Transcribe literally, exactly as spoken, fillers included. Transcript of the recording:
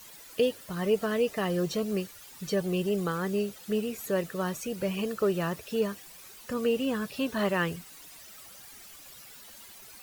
एक पारिवारिक आयोजन में जब मेरी माँ ने मेरी स्वर्गवासी बहन को याद किया तो मेरी आंखें भर आईं।